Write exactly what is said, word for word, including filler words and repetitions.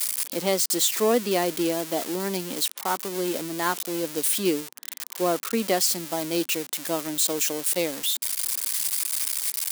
It has destroyed the idea that learning is properly a monopoly of the few, who are predestined by nature to govern social affairs.